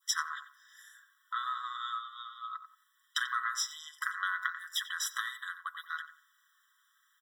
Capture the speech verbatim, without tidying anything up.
bersama. Uh, terima kasih karena kalian sudah stay dan mendengar.